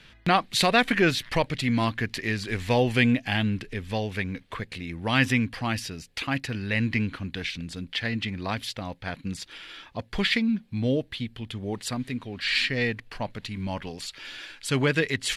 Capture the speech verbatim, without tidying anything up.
Now, South Africa's property market is evolving and evolving quickly. Rising prices, tighter lending conditions and changing lifestyle patterns are pushing more people towards something called shared property models. So whether it's